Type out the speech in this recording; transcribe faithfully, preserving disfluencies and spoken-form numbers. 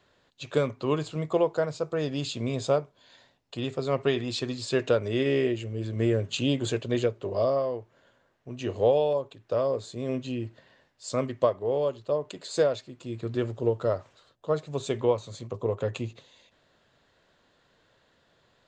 de cantores pra me colocar nessa playlist minha, sabe? Queria fazer uma playlist ali de sertanejo, meio, meio antigo, sertanejo atual, um de rock e tal, assim, um de samba e pagode e tal. O que que você acha que, que, que eu devo colocar? Quais que você gosta, assim, pra colocar aqui?